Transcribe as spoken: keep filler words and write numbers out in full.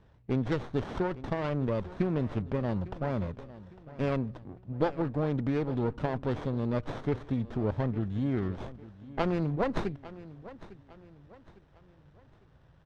in just the short time that humans have been on the planet, and what we're going to be able to accomplish in the next fifty to a hundred years. I mean, once again,